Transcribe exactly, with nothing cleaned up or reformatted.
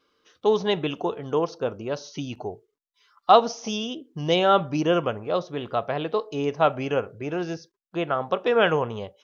तो उसने बिल को इंडोर्स कर दिया सी को। अब सी नया बीरर बन गया उस बिल का। पहले तो ए था बीरर, बीरर जिसके नाम पर पेमेंट होनी है,